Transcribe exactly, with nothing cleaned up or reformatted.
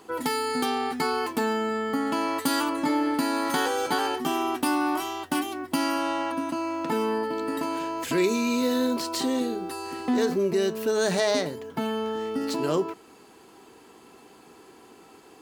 Three and two isn't good for the head. It's no